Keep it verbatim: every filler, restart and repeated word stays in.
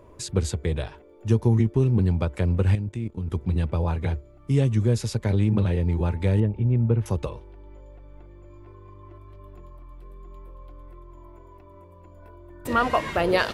bersepeda. Jokowi pun menyempatkan berhenti untuk menyapa warga. Ia juga sesekali melayani warga yang ingin berfoto. Mam, kok banyak